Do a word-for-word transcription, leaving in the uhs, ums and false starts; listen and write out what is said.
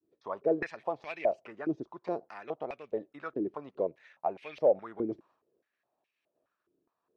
Su alcalde es Alfonso Arias, que ya nos escucha al otro lado del hilo telefónico. Alfonso, muy buenos días.